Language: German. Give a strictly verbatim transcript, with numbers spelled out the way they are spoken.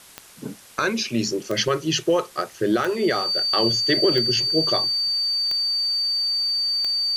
Anschließend verschwand die Sportart für lange Jahre aus dem olympischen Programm.